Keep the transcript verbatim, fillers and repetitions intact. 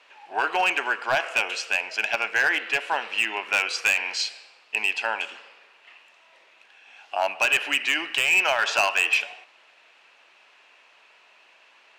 we're going to regret those things and have a very different view of those things in eternity. Um, but if we do gain our salvation,